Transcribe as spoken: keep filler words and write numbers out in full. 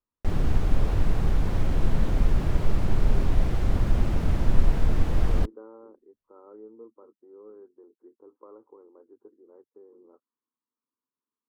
Ahorita estaba viendo el partido del, del Crystal Palace con el Manchester United en la